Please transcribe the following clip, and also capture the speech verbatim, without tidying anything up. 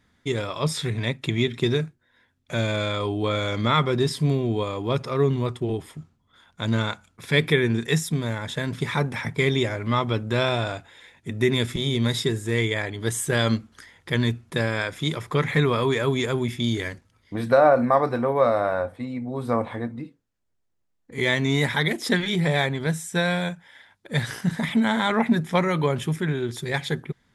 هي قصر هناك كبير كده، آه ومعبد اسمه وات أرون وات ووفو. انا فاكر ان الاسم عشان في حد حكالي على المعبد ده، الدنيا فيه ماشية ازاي يعني. بس آم، كانت آه، في افكار حلوة قوي قوي قوي فيه يعني. مش ده المعبد اللي هو فيه بوذا والحاجات دي؟ يعني حاجات شبيهة يعني، بس آه، احنا هنروح نتفرج وهنشوف السياح شكلهم